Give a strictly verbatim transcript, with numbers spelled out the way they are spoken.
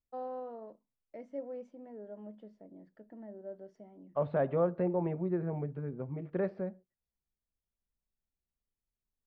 Oh, ese Wii sí me duró muchos años, creo que me duró doce años. O sea, yo tengo mi Wii desde dos mil desde dos mil trece